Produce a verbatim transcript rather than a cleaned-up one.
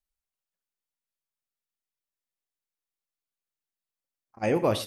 Ah, eu gosto.